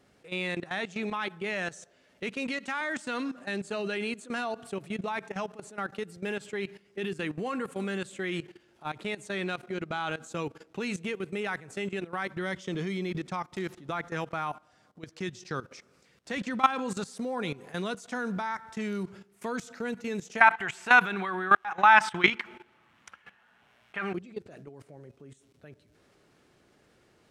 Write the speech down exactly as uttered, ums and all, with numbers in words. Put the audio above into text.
And as you might guess, it can get tiresome, and so they need some help. So if you'd like to help us in our kids' ministry, it is a wonderful ministry. I can't say enough good about it. So please get with me. I can send you in the right direction to who you need to talk to if you'd like to help out with Kids Church. Take your Bibles this morning, and let's turn back to First Corinthians chapter seven, where we were at last week. Kevin, would you get that door for me, please? Thank you.